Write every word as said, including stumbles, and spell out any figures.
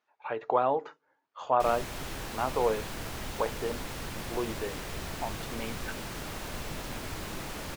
Rhaid gweld, chwarae, nad oedd, wedyn, flwyddyn, ond nid.